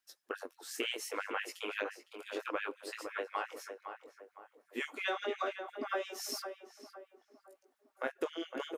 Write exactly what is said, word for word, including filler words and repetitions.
por exemplo, C, C mais mais, quem já, quem já trabalhou com C, C mais mais, viu que já é uma linguagem mais, não é tão, não